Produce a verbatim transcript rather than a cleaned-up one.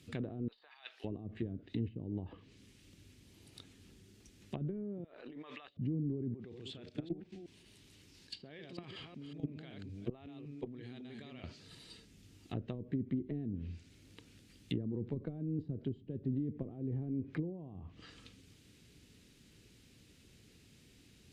keadaan sehat walafiat insya-Allah. Pada lima belas Jun dua ribu dua puluh satu, saya telah mengumumkan Plan Pemulihan Negara atau P P N yang merupakan satu strategi peralihan keluar